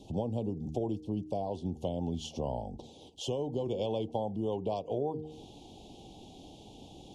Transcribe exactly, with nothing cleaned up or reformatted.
one hundred forty-three thousand families strong. So go to L A Farm Bureau dot org